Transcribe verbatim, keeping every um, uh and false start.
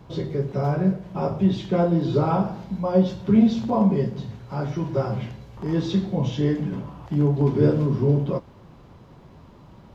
secretária a fiscalizar, mas principalmente ajudar esse conselho e o governo junto a